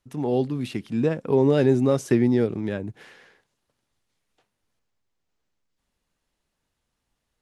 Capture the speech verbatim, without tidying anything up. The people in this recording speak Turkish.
oldu bir şekilde. Onu en azından seviniyorum yani.